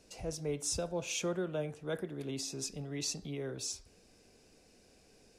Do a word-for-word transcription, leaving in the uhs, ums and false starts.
has made several shorter-length record releases in recent years.